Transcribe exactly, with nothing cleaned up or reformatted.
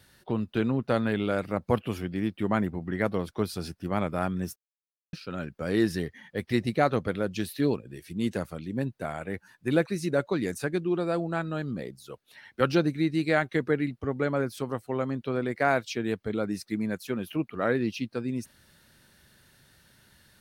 contenuta nel rapporto sui diritti umani pubblicato la scorsa settimana da Amnesty International, il paese è criticato per la gestione, definita fallimentare, della crisi d'accoglienza che dura da un anno e mezzo. Pioggia di critiche anche per il problema del sovraffollamento delle carceri e per la discriminazione strutturale dei cittadini.